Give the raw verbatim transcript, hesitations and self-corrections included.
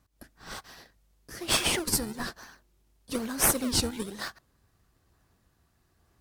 还是受损了，有劳司令修理了。